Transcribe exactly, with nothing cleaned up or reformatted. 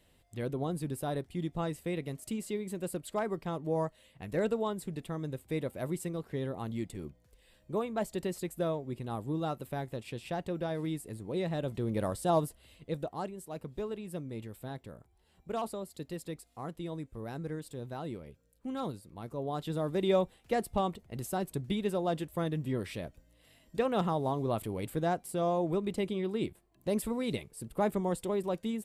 They're the ones who decided PewDiePie's fate against T-Series in the subscriber count war, and they're the ones who determine the fate of every single creator on YouTube. Going by statistics though, we cannot rule out the fact that Shishato Diaries is way ahead of doing it ourselves if the audience likability is a major factor. But also, statistics aren't the only parameters to evaluate. Who knows, Michael watches our video, gets pumped, and decides to beat his alleged friend in viewership. Don't know how long we'll have to wait for that, so we'll be taking your leave. Thanks for reading, subscribe for more stories like these,